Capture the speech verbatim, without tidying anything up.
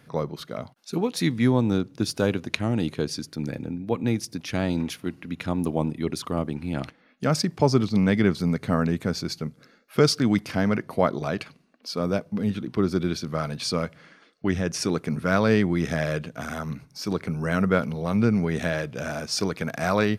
global scale. So what's your view on the, the state of the current ecosystem then, and what needs to change for it to become the one that you're describing here? Yeah, I see positives and negatives in the current ecosystem. Firstly, we came at it quite late, so that immediately put us at a disadvantage. So we had Silicon Valley, we had um, Silicon Roundabout in London, we had uh, Silicon Alley,